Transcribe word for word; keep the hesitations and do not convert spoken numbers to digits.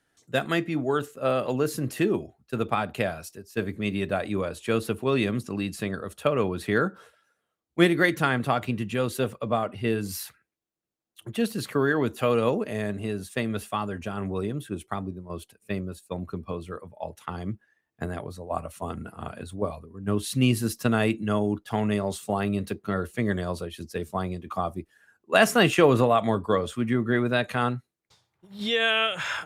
that might be worth uh, a listen to, to the podcast at civic media dot U S. Joseph Williams, the lead singer of Toto, was here. We had a great time talking to Joseph about his, just his career with Toto and his famous father, John Williams, who is probably the most famous film composer of all time. And that was a lot of fun uh, as well. There were no sneezes tonight, no toenails flying into, or fingernails, I should say, flying into coffee. Last night's show was a lot more gross. Would you agree with that, Con? Yeah,